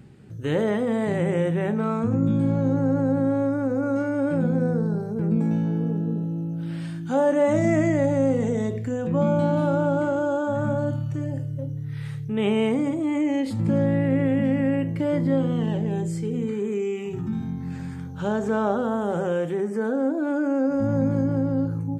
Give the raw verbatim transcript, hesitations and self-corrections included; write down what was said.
There no हर एक बात नेस्तर के जैसी हजार